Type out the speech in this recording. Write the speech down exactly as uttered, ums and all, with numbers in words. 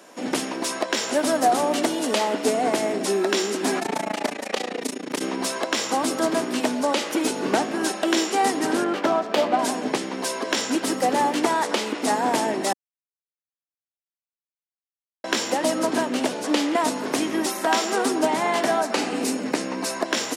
夜空を見上げる本当の気持ちうまく言える言葉見つからないから誰もがみんな口ずさむメロディー